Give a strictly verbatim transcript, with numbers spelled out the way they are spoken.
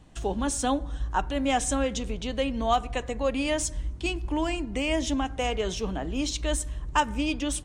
Formação, a premiação é dividida em nove categorias, que incluem desde matérias jornalísticas a vídeos